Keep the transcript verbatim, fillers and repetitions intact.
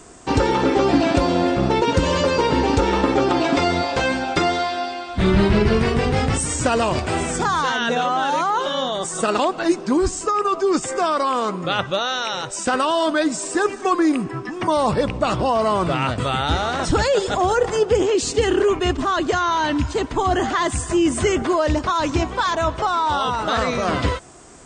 سلام سلام سلام ای دوستان و دوستداران، بابا سلام ای سومین ماه بهاران، بابا تو ای اردی بهشت رو به پایان که پر هستی ز گل‌های فراوان.